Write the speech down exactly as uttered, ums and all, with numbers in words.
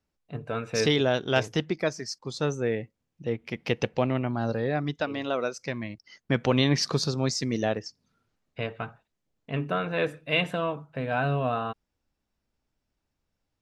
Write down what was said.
Entonces, Sí, la- las eh, típicas excusas de, de que, que te pone una madre. ¿Eh? A mí también sí, la verdad es que me, me ponían excusas muy similares. epa. Entonces, eso pegado a